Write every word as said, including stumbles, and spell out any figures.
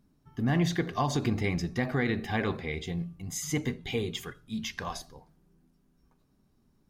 The manuscript also contains a decorated title page and incipit page for each Gospel.